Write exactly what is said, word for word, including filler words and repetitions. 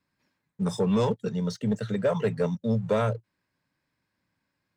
נכון מאוד, אני מסכים איתך לגמרי, גם הוא בא